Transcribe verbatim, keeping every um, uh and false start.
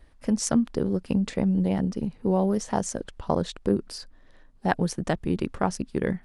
consumptive-looking trim dandy who always has such polished boots. That was the deputy prosecutor.